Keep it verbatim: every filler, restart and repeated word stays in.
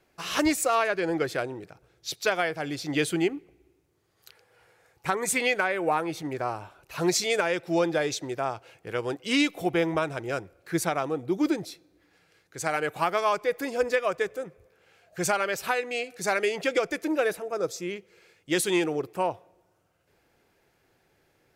많이 쌓아야 되는 것이 아닙니다. 십자가에 달리신 예수님, 당신이 나의 왕이십니다. 당신이 나의 구원자이십니다. 여러분, 이 고백만 하면 그 사람은 누구든지, 그 사람의 과거가 어땠든 현재가 어땠든, 그 사람의 삶이, 그 사람의 인격이 어땠든 간에 상관없이 예수님으로부터